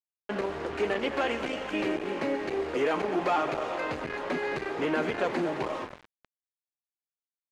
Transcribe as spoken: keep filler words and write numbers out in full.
kinanipa riziki, ila Mungu Baba nina vita kubwa.